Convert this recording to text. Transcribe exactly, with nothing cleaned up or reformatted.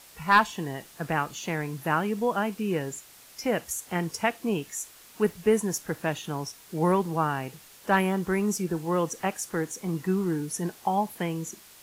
passionate about sharing valuable ideas, tips, and techniques with business professionals worldwide. Diane brings you the world's experts and gurus in all things